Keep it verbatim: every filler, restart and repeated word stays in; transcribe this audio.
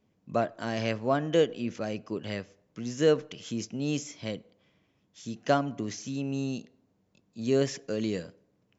but I have wondered if I could have preserved his knees had he come to see me years earlier